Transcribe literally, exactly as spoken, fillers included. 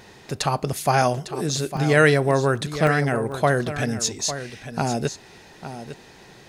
The top of the file top is the, file the area where we're declaring our required dependencies. Required dependencies. Uh, this, uh, this